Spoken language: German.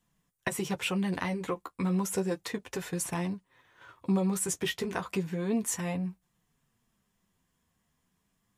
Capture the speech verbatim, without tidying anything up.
Also ich habe schon den Eindruck, man muss da der Typ dafür sein und man muss das bestimmt auch gewöhnt sein.